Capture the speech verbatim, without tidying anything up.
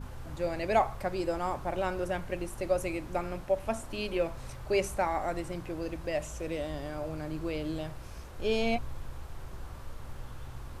Giovane, però capito, no? Parlando sempre di queste cose che danno un po' fastidio, questa ad esempio potrebbe essere una di quelle. E